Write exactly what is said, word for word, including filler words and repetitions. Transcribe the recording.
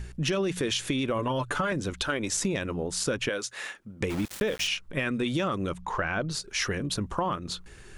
Jellyfish feed on all kinds of tiny sea animals such as baby fish and the young of crabs, shrimps, and prawns.